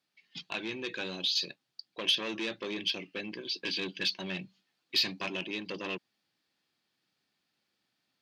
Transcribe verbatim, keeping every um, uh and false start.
Havien de casar-se, qualsevol dia podien sorprendre'ls els del testament, i se'n parlaria en tota l'Albufera.